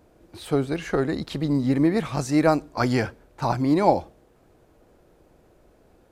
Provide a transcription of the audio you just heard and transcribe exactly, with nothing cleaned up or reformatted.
Sözleri şöyle: iki bin yirmi bir Haziran ayı tahmini o.